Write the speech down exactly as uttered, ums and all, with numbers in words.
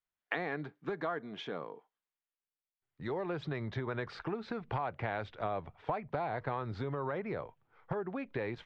and The Garden Show. You're listening to an exclusive podcast of Fight Back on Zoomer Radio, heard weekdays